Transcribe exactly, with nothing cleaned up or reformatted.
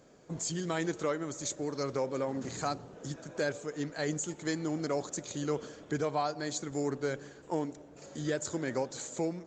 Am Ziel meiner Träume, was die Sportart anbelangt. Ich hätte im Einzel gewinnen unter achtzig Kilo, bin da Weltmeister geworden und jetzt komme ich gerade vom